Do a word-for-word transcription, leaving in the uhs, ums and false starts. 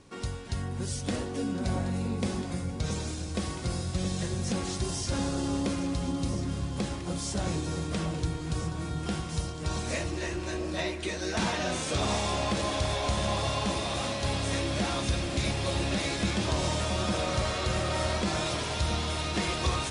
Let's get the night and touch the sound of silence, and in the naked light of song, ten thousand people, maybe more.